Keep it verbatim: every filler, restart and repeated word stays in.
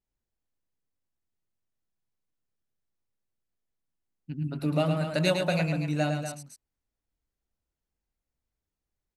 Mm, betul banget. Tadi aku pengen bilang